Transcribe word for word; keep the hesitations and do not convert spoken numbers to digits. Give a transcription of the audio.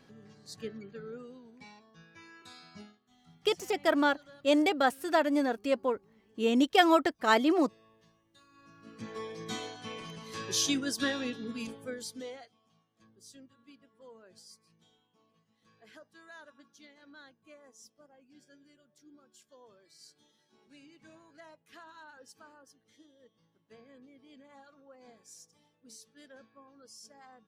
Ticket ചെക്കർമാർ എന്റെ bus തടഞ്ഞു നിർത്തിയപ്പോൾ എനിക്കങ്ങോട്ട് കലിമു. We split up on a sad